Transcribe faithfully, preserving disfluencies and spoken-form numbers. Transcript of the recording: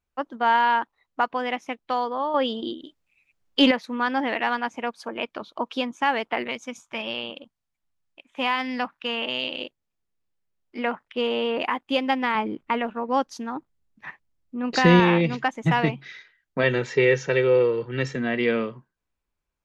va, va a poder hacer todo y, y los humanos de verdad van a ser obsoletos. O quién sabe, tal vez este sean los que los que atiendan al, a los robots, ¿no? Nunca, Sí, nunca se sabe. bueno, sí, es algo, un escenario